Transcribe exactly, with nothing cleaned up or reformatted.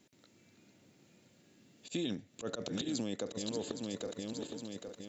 фильм про катаклизмы и катастрофы